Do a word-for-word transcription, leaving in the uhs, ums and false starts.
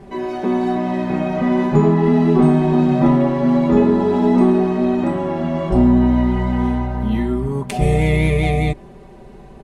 You came